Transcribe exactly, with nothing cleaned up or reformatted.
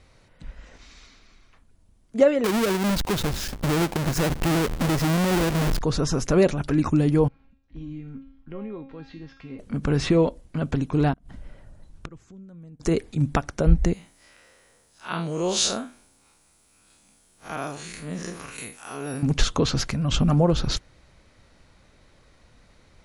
Ya había leído algunas cosas, y debo confesar que decidí no leer más cosas hasta ver la película yo. Y lo único que puedo decir es que me pareció una película profundamente impactante, amorosa, porque habla de muchas cosas que no son amorosas.